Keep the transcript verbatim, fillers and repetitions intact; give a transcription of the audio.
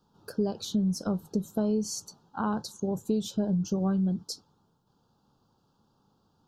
collections of defaced art for future enjoyment.